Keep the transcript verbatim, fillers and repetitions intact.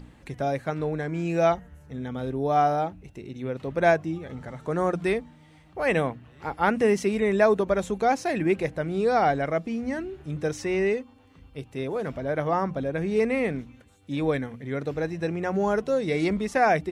que estaba dejando una amiga en la madrugada, este Heriberto Prati, en Carrasco Norte. Bueno, a- antes de seguir en el auto para su casa, él ve que a esta amiga la rapiñan, intercede, este, bueno, palabras van, palabras vienen, y bueno, Heriberto Prati termina muerto, y ahí empieza este